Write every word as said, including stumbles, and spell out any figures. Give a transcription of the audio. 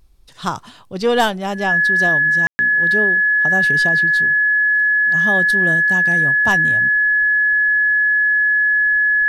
好，我就让人家这样住在我们家里，我就跑到学校去住，然后住了大概有半年。